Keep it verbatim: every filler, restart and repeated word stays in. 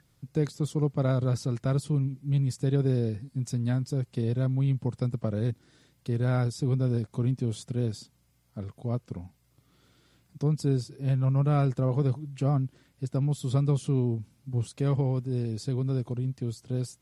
texto solo para resaltar su ministerio de enseñanza que era muy importante para él, que era segunda de Corintios tres al cuatro. Entonces, en honor al trabajo de John, estamos usando su bosquejo de segunda de Corintios tres